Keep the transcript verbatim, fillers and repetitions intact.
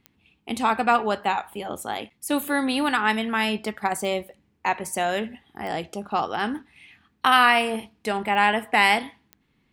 and talk about what that feels like. So for me, when I'm in my depressive episode, I like to call them, I don't get out of bed.